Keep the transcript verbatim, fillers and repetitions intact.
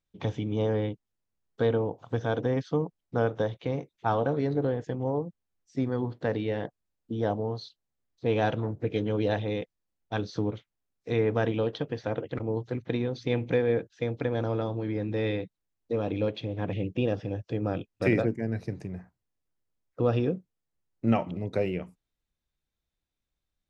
casi nieve, pero a pesar de eso, la verdad es que ahora viéndolo de ese modo, sí me gustaría, digamos, pegarme un pequeño viaje al sur. Eh, Bariloche, a pesar de que no me gusta el frío, siempre, siempre me han hablado muy bien de, de Bariloche en Argentina, si no estoy mal, Sí, ¿verdad? eso queda en Argentina. ¿Tú has ido? No, nunca he ido.